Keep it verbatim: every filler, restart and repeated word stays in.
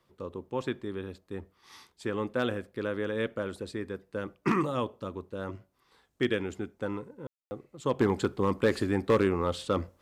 suhtautuu positiivisesti. Siellä on tällä hetkellä vielä epäilystä siitä, että auttaako tämä pidennys nyt tämän sopimuksettoman Brexitin torjunnassa.